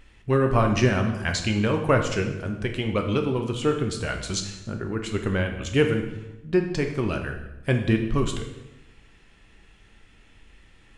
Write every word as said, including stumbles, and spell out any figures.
Whereupon Jem, asking no question, and thinking but little of the circumstances under which the command was given, did take the letter, and did post it.